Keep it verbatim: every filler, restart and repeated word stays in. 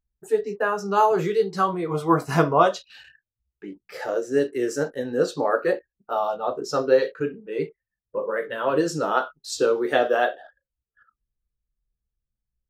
fifty thousand dollars? You didn't tell me it was worth that much. Because it isn't in this market. Uh, not that someday it couldn't be, but right now it is not. So we have that